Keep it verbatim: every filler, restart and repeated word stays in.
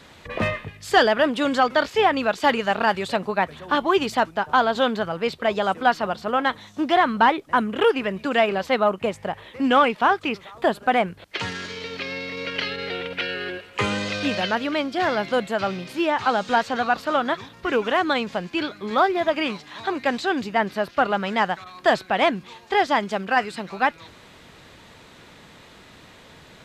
Celebrem junts el tercer aniversari de Ràdio Sant Cugat. Avui dissabte, a les onze del vespre i a la plaça Barcelona, gran ball amb Rudi Ventura i la seva orquestra. No hi faltis, t'esperem. I demà diumenge, a les dotze del migdia, a la plaça de Barcelona, programa infantil L'Olla de Grills, amb cançons i danses per la mainada. T'esperem! Tres anys amb Ràdio Sant Cugat